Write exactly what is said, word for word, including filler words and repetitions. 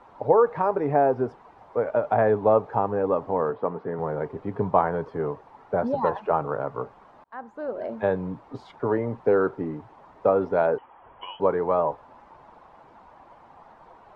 horror comedy has this. I love comedy. I love horror. So I'm the same way. Like if you combine the two, that's yeah. the best genre ever. Absolutely. And Scream Therapy does that bloody well.